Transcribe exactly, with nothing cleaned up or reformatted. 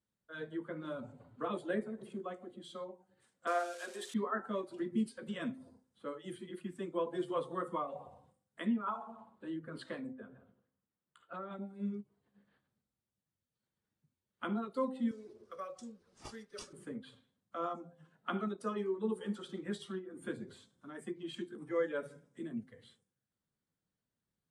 Uh, you can uh, browse later if you like what you saw. Uh, and this Q R code repeats at the end. So if, if you think, well, this was worthwhile anyhow, then you can scan it then. Um, I'm going to talk to you about two, three different things. Um, I'm going to tell you a lot of interesting history and physics, and I think you should enjoy that in any case.